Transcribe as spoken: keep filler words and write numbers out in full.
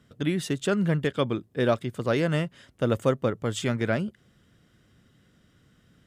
तकरीर से चंद घंटे कबल इराक़ी फ़ज़ाइया ने तलफ़र पर पर्चियाँ गिराईं